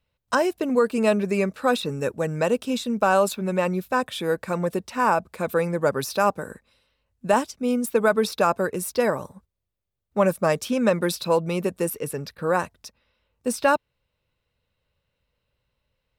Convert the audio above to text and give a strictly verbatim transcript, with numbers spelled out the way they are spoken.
I have been working under the impression that when medication vials from the manufacturer come with a tab covering the rubber stopper, that means the rubber stopper is sterile. One of my team members told me that this isn't correct. The stopper